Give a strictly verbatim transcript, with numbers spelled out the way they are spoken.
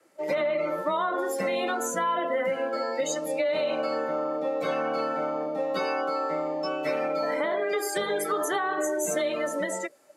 Okay, Francis meet on Saturday at Bishopsgate. The Hendersons will dance and sing as Mister